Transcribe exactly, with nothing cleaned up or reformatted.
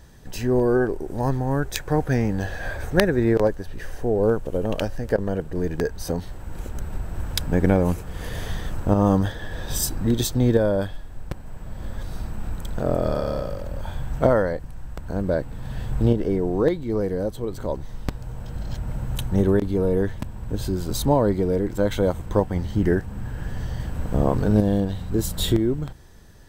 your lawnmower to propane. I've made a video like this before, but I don't I think I might have deleted it, so make another one. Um, you just need a uh, alright, I'm back. You need a regulator, that's what it's called. You need a regulator. This is a small regulator, it's actually off a propane heater. Um, and then this tube